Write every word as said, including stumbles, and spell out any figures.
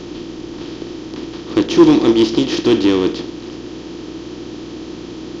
Хочу вам объяснить, что делать.